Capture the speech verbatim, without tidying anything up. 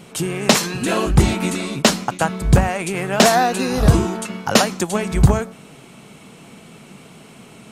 Kid, no diggity, I got to bag it up. Bag it up. I like the way you work.